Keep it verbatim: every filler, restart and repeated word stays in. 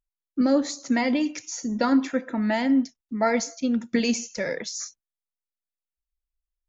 Most medics don't recommend bursting blisters.